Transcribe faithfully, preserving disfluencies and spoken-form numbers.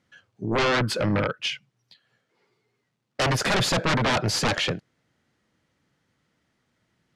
words emerge. And it's kind of separated out in sections.